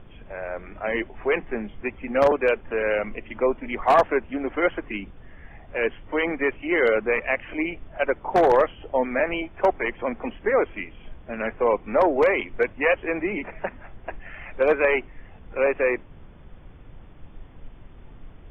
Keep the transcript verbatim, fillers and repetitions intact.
Um, I, for instance, did you know that um, if you go to the Harvard University, uh, spring this year, they actually had a course on many topics on conspiracies. And I thought, no way, but yes, indeed. there is a, there is a